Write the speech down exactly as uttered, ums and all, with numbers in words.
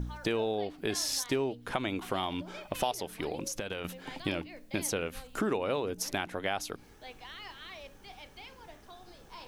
still is still coming from a fossil fuel instead of, you know, instead of crude oil, it's natural gas or